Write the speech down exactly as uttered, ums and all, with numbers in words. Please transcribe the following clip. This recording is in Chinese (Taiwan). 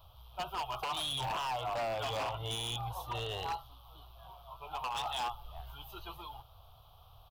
但是我们厉害的原因是，真的吗？十次就是五。